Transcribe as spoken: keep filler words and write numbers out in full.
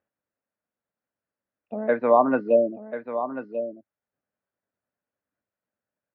طب هي بتبقى عاملة إزاي هنا؟ هي بتبقى عاملة إزاي هنا؟